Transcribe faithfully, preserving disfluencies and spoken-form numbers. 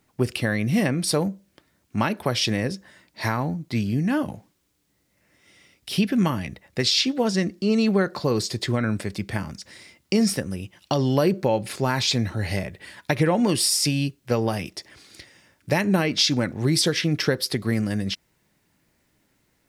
with carrying him. So my question is, how do you know? Keep in mind that she wasn't anywhere close to two hundred fifty pounds. Instantly, a light bulb flashed in her head. I could almost see the light. That night, she went researching trips to Greenland, and